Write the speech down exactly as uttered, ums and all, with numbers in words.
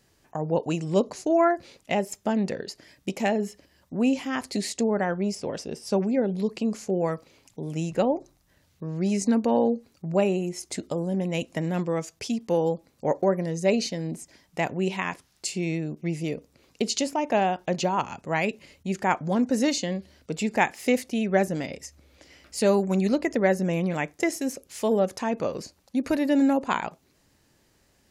or what we look for as funders, because we have to steward our resources. So we are looking for legal, reasonable ways to eliminate the number of people or organizations that we have to review. It's just like a, a job, right? You've got one position, but you've got fifty resumes. So when you look at the resume and you're like, this is full of typos, you put it in the no pile.